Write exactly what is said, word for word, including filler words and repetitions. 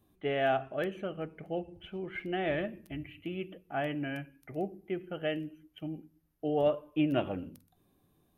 der äußere Druck zu schnell, entsteht eine Druckdifferenz zum Ohrinneren.